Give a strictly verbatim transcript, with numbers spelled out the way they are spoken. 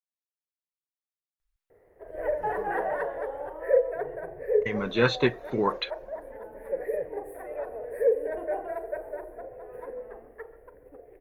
A majestic fort.